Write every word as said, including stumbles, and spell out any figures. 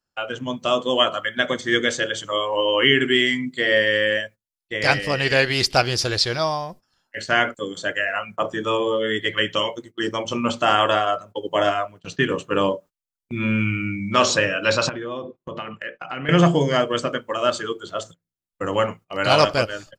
ha desmontado todo. Bueno, también le ha coincidido que se lesionó Irving, que, que... que Anthony Davis también se lesionó. Exacto, o sea que era un partido y que Klay, que Klay Thompson no está ahora tampoco para muchos tiros, pero mmm, no sé, les ha salido totalmente, al menos a jugar por esta temporada ha sido un desastre. Pero bueno, a ver. Claro, pero,